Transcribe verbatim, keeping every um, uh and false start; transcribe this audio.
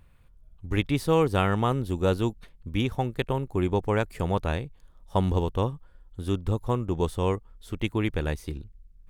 ব্ৰিটিছৰ জাৰ্মান যোগাযোগ বিসংকেতন কৰিব পৰা ক্ষমতাই সম্ভৱতঃ যুদ্ধখন দুবছৰ চুটি কৰি পেলাইছিল।